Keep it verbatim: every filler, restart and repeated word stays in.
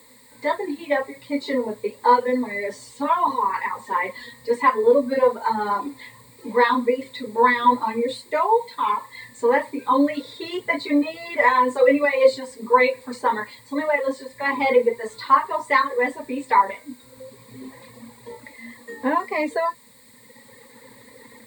Doesn't heat up your kitchen with the oven when it is so hot outside. Just have a little bit of um, ground beef to brown on your stove top. So that's the only heat that you need. Uh, so anyway, it's just great for summer. So anyway, let's just go ahead and get this taco salad recipe started. Okay, so